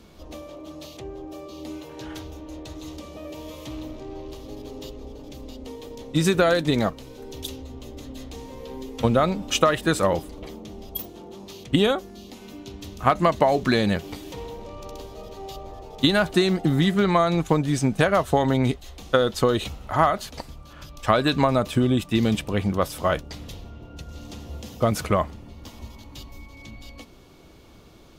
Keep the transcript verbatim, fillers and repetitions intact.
Diese drei Dinger. Und dann steigt es auf. Hier hat man Baupläne. Je nachdem, wie viel man von diesem Terraforming-Zeug hat, schaltet man natürlich dementsprechend was frei. Ganz klar.